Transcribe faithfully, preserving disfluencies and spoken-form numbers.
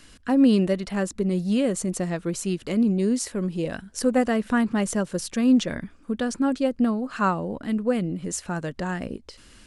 I mean that it has been a year since I have received any news from here, so that I find myself a stranger, who does not yet know how and when his father died.